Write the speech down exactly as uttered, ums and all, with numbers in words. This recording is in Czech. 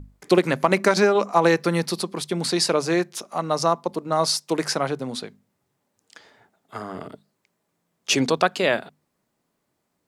tolik nepanikařil, ale je to něco, co prostě musí srazit a na západ od nás tolik srážet nemusí. A čím to tak je?